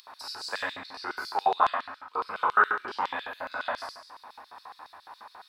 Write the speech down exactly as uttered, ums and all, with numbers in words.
sustained through this whole line, with no break between it and the next.